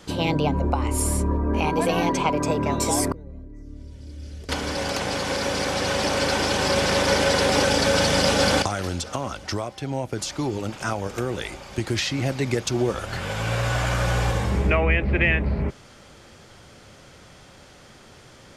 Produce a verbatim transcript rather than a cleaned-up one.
candy on the bus, and his aunt had to take him to school. Iron's aunt dropped him off at school an hour early because she had to get to work. No incidents.